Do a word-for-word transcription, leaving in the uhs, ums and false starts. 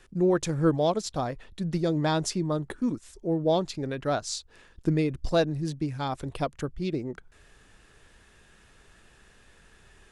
Nor to her modest eye did the young man seem uncouth or wanting in address. The maid pled in his behalf and kept repeating,